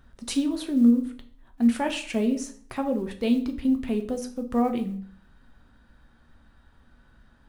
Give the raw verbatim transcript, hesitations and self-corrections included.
The tea was removed, and fresh trays, covered with dainty pink papers, were brought in.